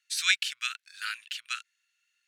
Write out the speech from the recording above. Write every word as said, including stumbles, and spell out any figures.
ꯁꯣꯏꯈꯤꯕ ꯂꯥꯟꯈꯤꯕ